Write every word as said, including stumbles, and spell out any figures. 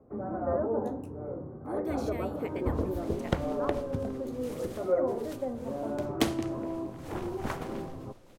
Motar shayi haɗe da kurfanta.